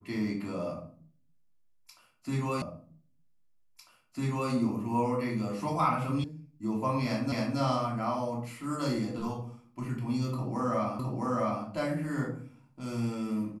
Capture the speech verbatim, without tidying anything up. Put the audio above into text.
这个，所以说，所以说有时候这个说话的声音有方言的言的，然后吃的也都不是同一个口味儿啊口味儿啊，但是。嗯，